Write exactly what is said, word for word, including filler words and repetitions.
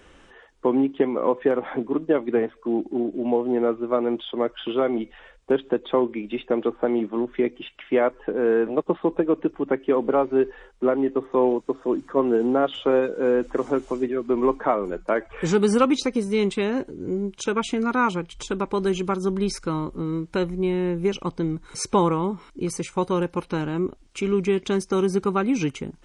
pomnikiem ofiar Grudnia w Gdańsku, umownie nazywanym Trzema Krzyżami, też te czołgi, gdzieś tam czasami w lufie jakiś kwiat, no to są tego typu takie obrazy, dla mnie to są, to są ikony nasze, trochę powiedziałbym lokalne, tak? Żeby zrobić takie zdjęcie, trzeba się narażać, trzeba podejść bardzo blisko. Pewnie wiesz o tym sporo, jesteś fotoreporterem. Ci ludzie często ryzykowali życie.